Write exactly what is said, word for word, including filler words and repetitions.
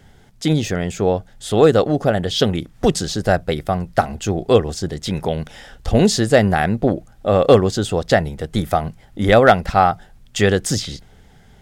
经济学人说，所谓的乌克兰的胜利不只是在北方挡住俄罗斯的进攻，同时在南部呃俄罗斯所占领的地方也要让他觉得自己